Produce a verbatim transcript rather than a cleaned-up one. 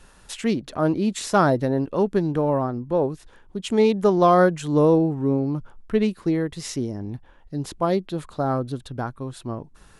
street on each side and an open door on both, which made the large, low room pretty clear to see in, in spite of clouds of tobacco smoke.